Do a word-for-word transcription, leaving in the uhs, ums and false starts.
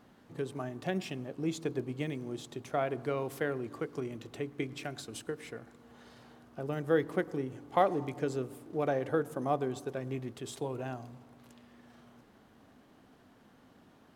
because my intention, at least at the beginning, was to try to go fairly quickly and to take big chunks of Scripture. I learned very quickly, partly because of what I had heard from others, that I needed to slow down.